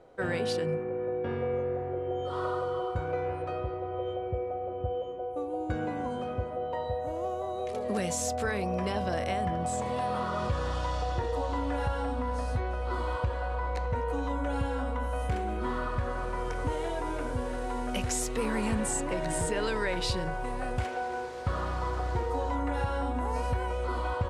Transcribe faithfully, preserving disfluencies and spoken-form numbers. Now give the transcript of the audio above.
Inspiration. Where spring never ends. Experience exhilaration.